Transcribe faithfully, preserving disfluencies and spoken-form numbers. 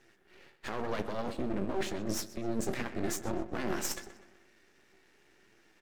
However, like all human emotions, feelings of happiness don't last.